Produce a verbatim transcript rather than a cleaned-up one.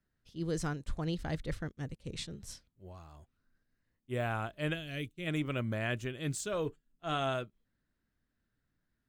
He was on twenty-five different medications. Wow. Yeah, and I can't even imagine. And so uh,